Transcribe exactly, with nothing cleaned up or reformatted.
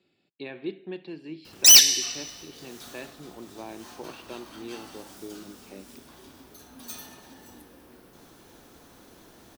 Er widmete sich seinen geschäftlichen Interessen und war im Vorstand mehrerer Firmen tätig.